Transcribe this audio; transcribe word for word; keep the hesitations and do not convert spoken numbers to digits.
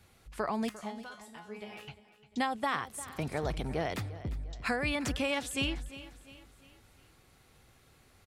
For only ten bucks every day. Now that's finger licking good. Hurry into K F C